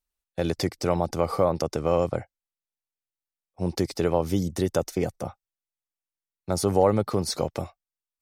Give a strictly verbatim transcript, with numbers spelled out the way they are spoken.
Eller tyckte de att det var skönt att det var över? Hon tyckte det var vidrigt att veta. Men så var det med kunskapen.